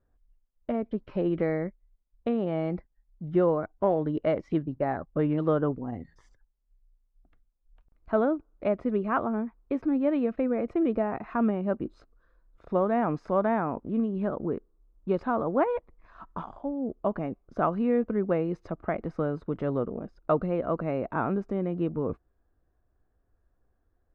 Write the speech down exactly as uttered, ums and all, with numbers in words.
educator, and your only activity guide for your little ones. Hello, Activity Hotline. It's Marietta, your favorite activity guide. How may I help you? Slow down, slow down. You need help with your toddler. What? Oh, okay. So here are three ways to practice lessons with your little ones. Okay, okay. I understand they get bored.